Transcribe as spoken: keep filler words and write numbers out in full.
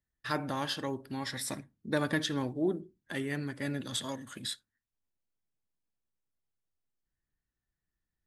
لحد عشرة واتناشر سنة. ده ما كانش موجود أيام ما كان الأسعار رخيصة.